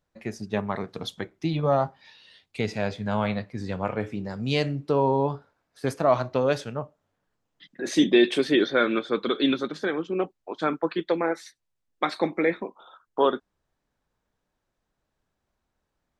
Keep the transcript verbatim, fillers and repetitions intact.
que se llama retrospectiva, que se hace una vaina que se llama refinamiento. Ustedes trabajan todo eso, ¿no? Sí, de hecho sí, o sea, nosotros, y nosotros tenemos uno, o sea, un poquito más, más complejo,